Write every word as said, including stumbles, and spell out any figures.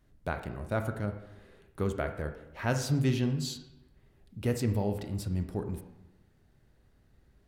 back in North Africa, goes back there, has some visions, gets involved in some important